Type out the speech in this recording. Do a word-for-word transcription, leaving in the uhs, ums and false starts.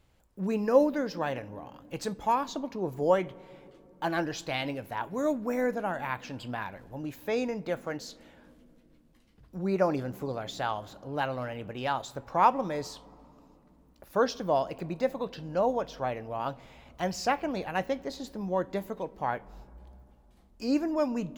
We know there's right and wrong. It's impossible to avoid an understanding of that. We're aware that our actions matter. When we feign indifference, we don't even fool ourselves, let alone anybody else. The problem is, first of all, it can be difficult to know what's right and wrong. And secondly, and I think this is the more difficult part, even when we